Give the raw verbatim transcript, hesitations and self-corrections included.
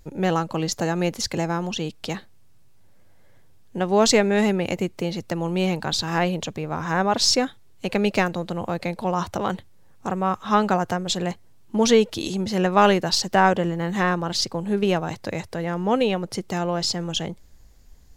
melankolista ja mietiskelevää musiikkia. No vuosia myöhemmin etittiin sitten mun miehen kanssa häihin sopivaa häämarssia, eikä mikään tuntunut oikein kolahtavan. Varmaan hankala tämmöiselle musiikki-ihmiselle valita se täydellinen häämarssi, kun hyviä vaihtoehtoja on monia, mutta sitten haluaisi semmoisen